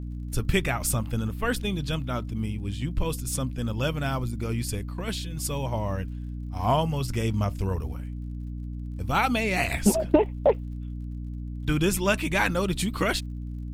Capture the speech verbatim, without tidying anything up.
to pick out something. And the first thing that jumped out to me was you posted something eleven hours ago. You said, crushing so hard, I almost gave my throat away. If I may ask, do this lucky guy know that you crushed?